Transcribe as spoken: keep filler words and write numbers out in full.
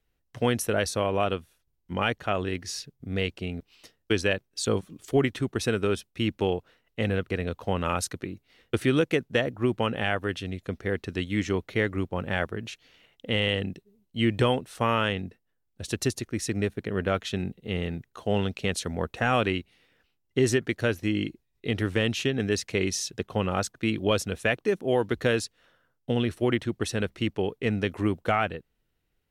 points that I saw a lot of my colleagues making was that so forty-two percent of those people ended up getting a colonoscopy. If you look at that group on average and you compare it to the usual care group on average, and you don't find a statistically significant reduction in colon cancer mortality, is it because the intervention, in this case, the colonoscopy, wasn't effective, or because only forty-two percent of people in the group got it?